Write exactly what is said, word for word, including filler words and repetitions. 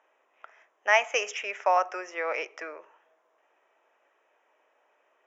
nine six three four two zero eight two